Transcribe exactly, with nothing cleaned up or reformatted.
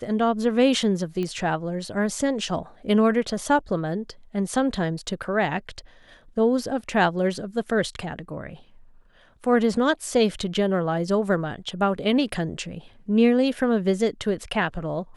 and observations of these travelers are essential in order to supplement, and sometimes to correct, those of travelers of the first category. For it is not safe to generalize overmuch about any country, merely from a visit to its capital